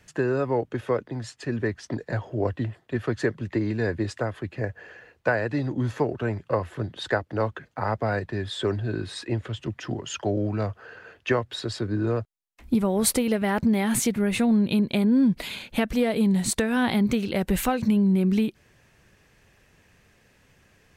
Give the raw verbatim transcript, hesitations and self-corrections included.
steder, hvor befolkningstilvæksten er hurtig, det er for eksempel dele af Vestafrika, der er det en udfordring at få skabt nok arbejde, sundhedsinfrastruktur, skoler, jobs osv. I vores del af verden er situationen en anden. Her bliver en større andel af befolkningen nemlig